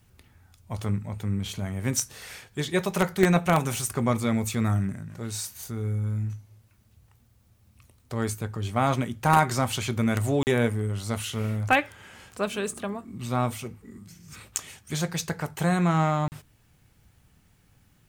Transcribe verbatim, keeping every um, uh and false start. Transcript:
o tym, o tym myślenie. Więc wiesz, ja to traktuję naprawdę wszystko bardzo emocjonalnie. To jest... Yy... To jest jakoś ważne i tak zawsze się denerwuję, wiesz, zawsze... Tak? Zawsze jest trema? Zawsze. Wiesz, jakaś taka trema...